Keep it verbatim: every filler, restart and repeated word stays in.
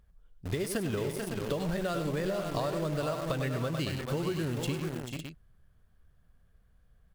దేశంలో తొంభై నాలుగు వేల ఆరు వందల పన్నెండు మంది కోవిడ్ నుంచి